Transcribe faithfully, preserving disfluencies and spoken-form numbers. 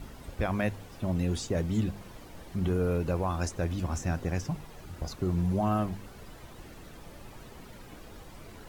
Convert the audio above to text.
permettre, si on est aussi habile, de, d'avoir un reste à vivre assez intéressant. Parce que moins,